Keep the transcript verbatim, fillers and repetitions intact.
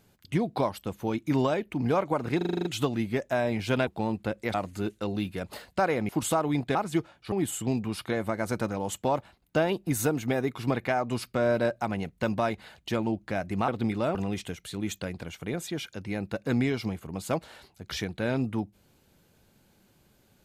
Diogo Costa foi eleito o melhor guarda-redes da Liga em janeiro, conta esta tarde a Liga. Taremi forçar o Interzio, e segundo escreve a Gazeta dello Sport, tem exames médicos marcados para amanhã. Também Gianluca Di Marzio de Milão, jornalista especialista em transferências, adianta a mesma informação, acrescentando